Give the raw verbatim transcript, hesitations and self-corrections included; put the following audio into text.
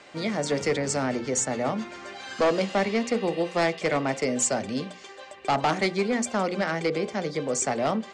میگه حضرت رضا علیه السلام با محوریت حقوق و کرامت انسانی و بهره‌گیری از تعالیم اهل بیت علیهم السلام